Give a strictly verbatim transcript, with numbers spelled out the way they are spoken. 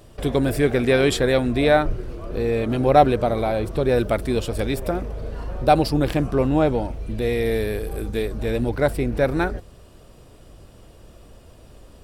Estoy convencido que el día de hoy sería un día eh, memorable para la historia del Partido Socialista. Damos un ejemplo nuevo de, de, de democracia interna.